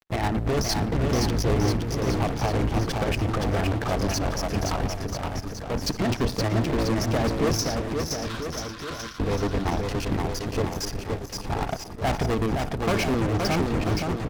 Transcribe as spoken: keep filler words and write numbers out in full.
And this is a pattern expression around causes oxidized. What's interesting is that this related in oxygen activated partially in some